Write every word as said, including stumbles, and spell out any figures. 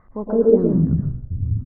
or go down.